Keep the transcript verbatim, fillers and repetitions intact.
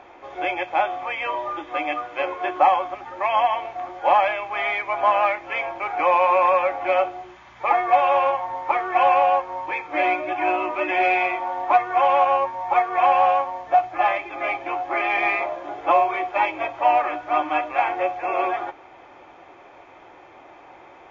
Sing it as we used to sing it, fifty thousand strong, while we were marching to Georgia. Hurrah, hurrah, we bring the Jubilee. Hurrah, hurrah, the flag to make you free. So we sang the chorus from Atlanta to